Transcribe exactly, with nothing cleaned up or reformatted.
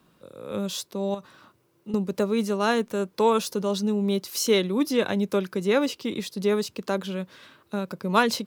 что ну, бытовые дела — это то, что должны уметь все люди, а не только девочки, и что девочки так же, как и мальчики,